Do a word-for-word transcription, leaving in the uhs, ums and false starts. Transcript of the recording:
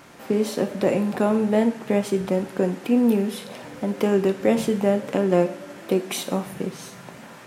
office of the incumbent president continues until the president-elect takes office.